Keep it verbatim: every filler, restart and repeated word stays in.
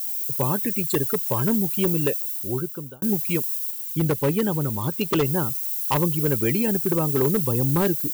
பாட்டு டீச்சருக்கு பணம் முக்கியம் இல்ல, ஒழுக்கம் தான் முக்கியம். இந்த பையன் அவனை மாத்திக்கலைன்னா அவங்க இவனை வெளியே அனுப்பிடுவாங்களோன்னு பயமா இருக்கு.